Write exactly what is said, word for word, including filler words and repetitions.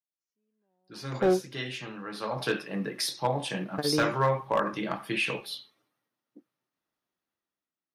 This investigation resulted in the expulsion of several party officials.